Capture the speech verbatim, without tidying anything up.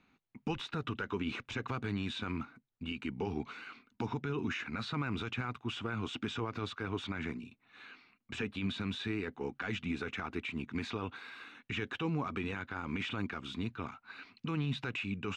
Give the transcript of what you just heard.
Podstatu takových překvapení jsem, díky bohu, pochopil už na samém začátku svého spisovatelského snažení. Předtím jsem si, jako každý začátečník, myslel, že k tomu, aby nějaká myšlenka vznikla, do ní stačí dost